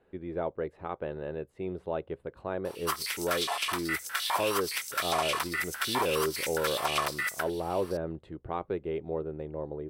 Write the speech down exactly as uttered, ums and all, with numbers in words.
these outbreaks happen, and it seems like if the climate is right to harvest uh, these mosquitoes or um, allow them to propagate more than they normally